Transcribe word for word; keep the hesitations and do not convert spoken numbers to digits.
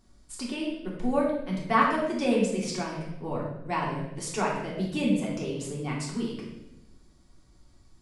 Investigate, report, and back up the Davesley strike, or rather, the strike that begins at Davesley next week.